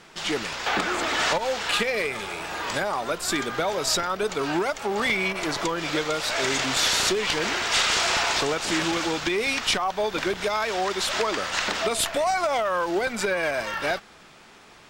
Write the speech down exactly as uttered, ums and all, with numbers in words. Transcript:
Jimmy. Okay, now let's see. The bell has sounded. The referee is going to give us a decision. So let's see who it will be. Chavo, the good guy, or the spoiler. The spoiler wins it. That